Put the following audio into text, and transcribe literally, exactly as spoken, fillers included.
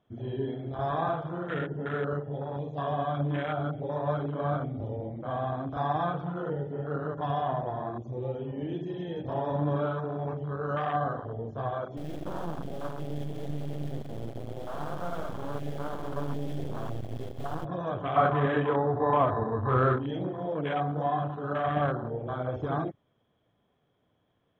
应大势至菩萨念佛愿同当大势至法王子于即同论五十二菩萨即当摩尼和萨界有佛如是名无量光十二如来相